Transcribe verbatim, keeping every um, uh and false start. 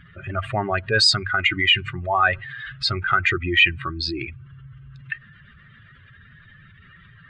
in a form like this, some contribution from y, some contribution from z.